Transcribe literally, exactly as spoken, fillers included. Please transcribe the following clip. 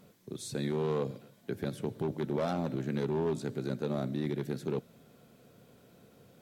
o senhor defensor público Eduardo Generoso, representando a amiga defensora